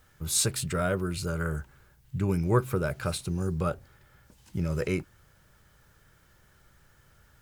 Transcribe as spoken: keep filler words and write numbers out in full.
six drivers that are doing work for that customer, but, you know, the eight